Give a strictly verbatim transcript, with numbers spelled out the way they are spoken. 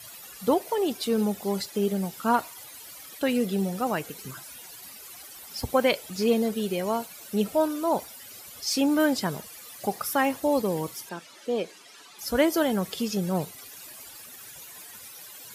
どこに注目をしているのかという疑問が湧いてきます。そこで ジーエヌビー では日本の新聞社の国際報道を使ってそれぞれの記事の